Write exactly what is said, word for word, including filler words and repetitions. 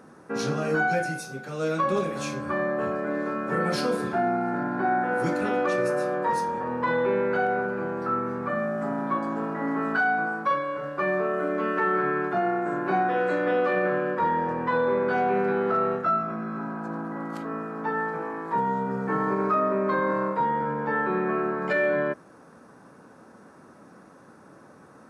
Желая угодить Николаю Андоновичу, Ромашов выкрал часть письма.